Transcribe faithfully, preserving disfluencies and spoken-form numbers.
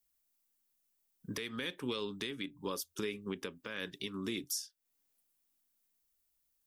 They met while David was playing with a band in Leeds.